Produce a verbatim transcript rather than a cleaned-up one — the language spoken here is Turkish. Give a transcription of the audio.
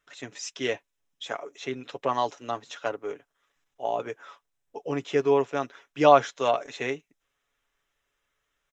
Kışın fiskiye. Şey, şeyin toprağın altından çıkar böyle. Abi on ikiye doğru falan bir açtı şey.